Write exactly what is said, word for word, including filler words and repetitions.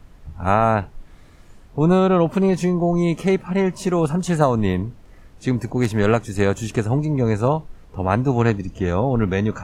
아, 오늘은 오프닝의 주인공이 케이 팔일칠오 삼칠사오님. 지금 듣고 계시면 연락주세요. 주식회사 홍진경에서 더 만두 보내드릴게요. 오늘 메뉴